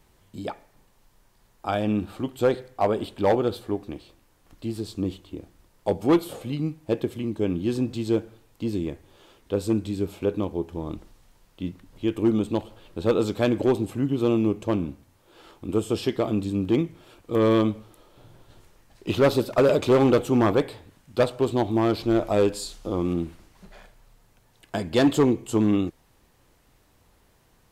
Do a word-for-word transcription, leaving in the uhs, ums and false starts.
Ja, ein Flugzeug, aber ich glaube, das flog nicht. Dieses nicht hier. Obwohl es fliegen, hätte fliegen können. Hier sind diese, diese hier. Das sind diese Flettner-Rotoren. Die hier drüben ist noch, das hat also keine großen Flügel, sondern nur Tonnen. Und das ist das Schicke an diesem Ding. Ähm, ich lasse jetzt alle Erklärungen dazu mal weg. Das bloß noch mal schnell als ähm, Ergänzung zum